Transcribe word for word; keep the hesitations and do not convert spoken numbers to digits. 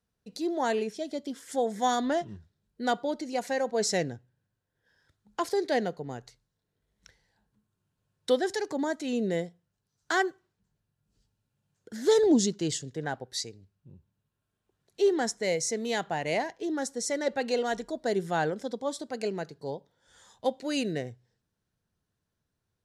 δική μου αλήθεια, γιατί φοβάμαι mm. να πω ότι διαφέρω από εσένα. Αυτό είναι το ένα κομμάτι. Το δεύτερο κομμάτι είναι αν δεν μου ζητήσουν την άποψή μου. Mm. Είμαστε σε μία παρέα, είμαστε σε ένα επαγγελματικό περιβάλλον, θα το πω στο επαγγελματικό, όπου είναι